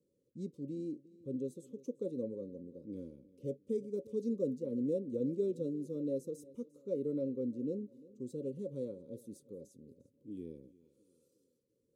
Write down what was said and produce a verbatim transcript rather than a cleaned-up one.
이 불이 번져서 속초까지 넘어간 겁니다. 네. 개폐기가 터진 건지 아니면 연결 전선에서 스파크가 일어난 건지는 조사를 해봐야 알 수 있을 것 같습니다. 예.